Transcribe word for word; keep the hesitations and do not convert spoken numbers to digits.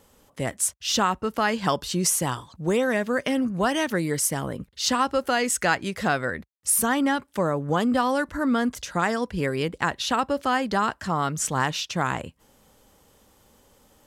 That's Shopify helps you sell. Wherever and whatever you're selling, Shopify's got you covered. Sign up for a one dollar per month trial period at shopify.com slash try.